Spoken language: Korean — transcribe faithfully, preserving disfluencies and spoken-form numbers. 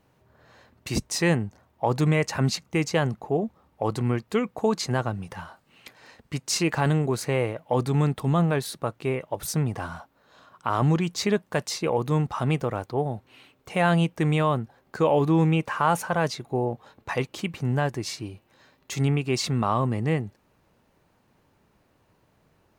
빛은 어둠에 잠식되지 않고 어둠을 뚫고 지나갑니다. 빛이 가는 곳에 어둠은 도망갈 수밖에 없습니다. 아무리 칠흑같이 어두운 밤이더라도 태양이 뜨면 그 어두움이 다 사라지고 밝히 빛나듯이 주님이 계신 마음에는